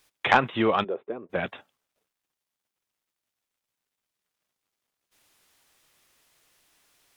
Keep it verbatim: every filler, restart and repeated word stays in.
Can't you understand that?